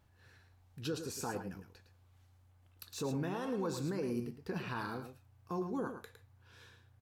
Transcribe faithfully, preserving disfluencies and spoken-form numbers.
Just a side note. So man was made to have a work.